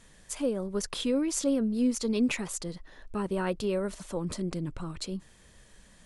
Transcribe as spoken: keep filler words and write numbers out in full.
Hale was curiously amused and interested by the idea of the Thornton dinner party.